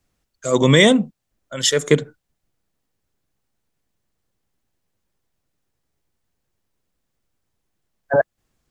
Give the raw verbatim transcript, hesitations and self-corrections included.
هجوميا انا شايف كده.